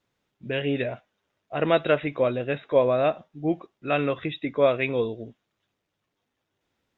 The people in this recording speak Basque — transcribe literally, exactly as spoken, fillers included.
Begira, arma-trafikoa legezkoa bada, guk lan logistikoa egingo dugu.